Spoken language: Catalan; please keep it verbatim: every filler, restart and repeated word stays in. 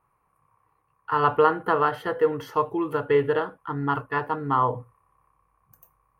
A la planta baixa té un sòcol de pedra emmarcat amb maó.